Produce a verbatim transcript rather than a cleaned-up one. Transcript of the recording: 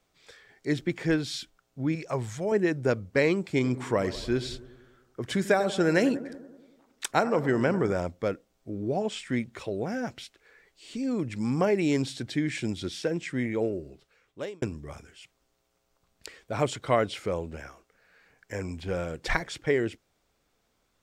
is because we avoided the banking crisis of two thousand eight. I don't know if you remember that, but Wall Street collapsed. Huge, mighty institutions, a century old, Lehman Brothers. The house of cards fell down, and uh, taxpayers